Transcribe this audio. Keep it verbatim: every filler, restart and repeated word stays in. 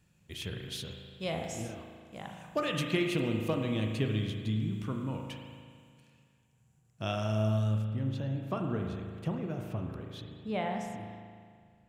Are you serious? Yes. Yeah. Yeah. What educational and funding activities do you promote? Uh, you know what I'm saying? Fundraising. Tell me about fundraising. Yes.